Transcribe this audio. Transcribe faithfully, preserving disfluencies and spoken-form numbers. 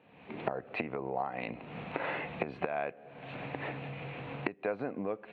Artiva line is that it doesn't look